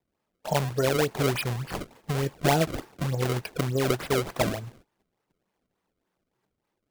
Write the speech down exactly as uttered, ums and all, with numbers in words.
On rare occasions, he made maps in order to convert a trace to them.